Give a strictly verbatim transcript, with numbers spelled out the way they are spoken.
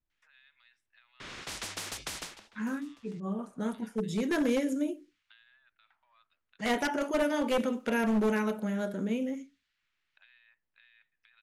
Ai, que bosta. Nossa, tá fodida mesmo, hein? É, tá foda. É, tá procurando alguém pra, pra morar lá com ela também, né? É, é,